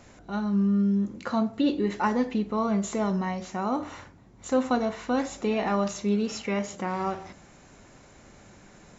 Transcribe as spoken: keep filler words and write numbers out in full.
um, compete with other people instead of myself. So for the first day I was really stressed out.